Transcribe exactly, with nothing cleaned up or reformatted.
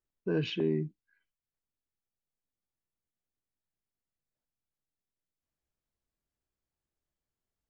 Achei.